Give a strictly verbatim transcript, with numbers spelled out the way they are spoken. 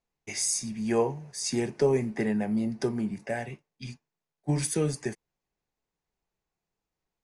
Recibió cierto entrenamiento militar y cursos de